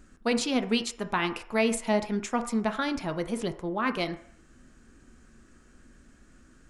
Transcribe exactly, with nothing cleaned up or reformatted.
When she had reached the bank, Grace heard him trotting behind her with his little wagon.